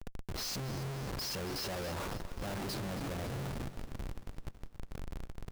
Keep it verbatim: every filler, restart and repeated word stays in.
Sim, sei, Sarah. That is my bad.